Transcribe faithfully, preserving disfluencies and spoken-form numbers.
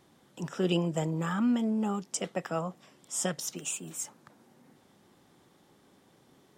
including the nominotypical subspecies.